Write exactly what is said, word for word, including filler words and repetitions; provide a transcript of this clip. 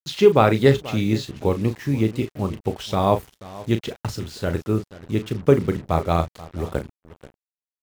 چھِ واریاہ چیٖز گۄڈٕنیُک چھُ ییٚتہِ اوٚنٛد پوٚک صاف ییٚتہِ چھِ اَصٕل سڑکہٕ ییٚتہِ چھِ بٔڑۍ بٔڑۍ باغات لُکن